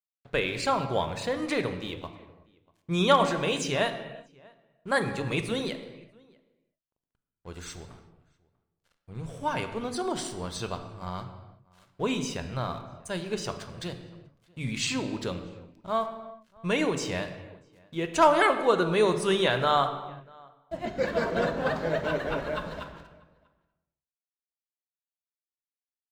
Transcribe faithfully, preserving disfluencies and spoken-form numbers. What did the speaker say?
北上广深这种地方，你要是没钱，那你就没尊严。我就说，你话也不能这么说，是吧？啊，我以前呢，在一个小城镇，与世无争啊，没有钱，也照样过得没有尊严呢。